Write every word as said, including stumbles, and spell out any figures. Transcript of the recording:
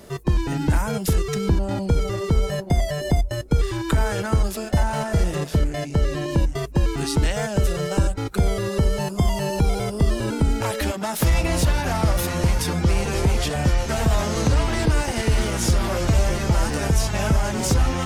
and I don't fit the mold. Crying over ivory was never my goal. I cut my fingers right off and they told me to reach out. Now I'm alone in my head, so I let in my thoughts. Now I need someone